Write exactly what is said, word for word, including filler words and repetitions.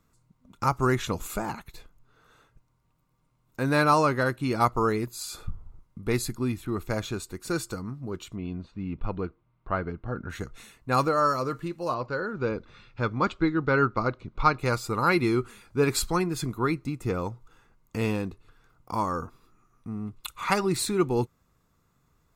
operational fact. And that oligarchy operates basically through a fascistic system, which means the public-private partnership. Now, there are other people out there that have much bigger, better bod- podcasts than I do that explain this in great detail and are mm, highly suitable